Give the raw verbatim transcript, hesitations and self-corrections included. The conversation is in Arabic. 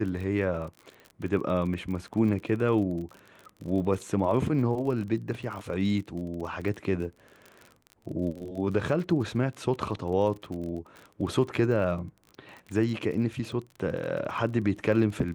اللي هي بتبقى مش مسكونة كده و... وبس معروف ان هو البيت ده فيه عفاريت وحاجات كده. و- ودخلت وسمعت صوت خطوات و... وصوت كده زي كأن في صوت آه، حد بيتكلم في